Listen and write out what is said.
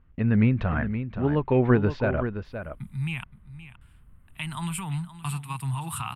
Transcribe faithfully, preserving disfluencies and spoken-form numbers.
In the meantime, In the meantime we'll look over, we'll the, look setup. over the setup. Ja, ja. En andersom, als het wat omhoog gaat,